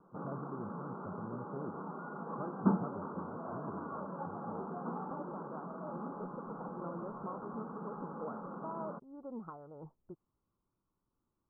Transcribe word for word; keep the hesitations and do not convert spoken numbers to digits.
Casualty Insurance Company and Affiliates. Price and coverage are not limited by Hey, Sandra. You just the professional your small business is looking for. But you didn't hire me.